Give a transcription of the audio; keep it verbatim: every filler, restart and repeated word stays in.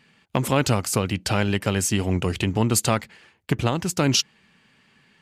Am Freitag soll die Teillegalisierung durch den Bundestag. Geplant ist ein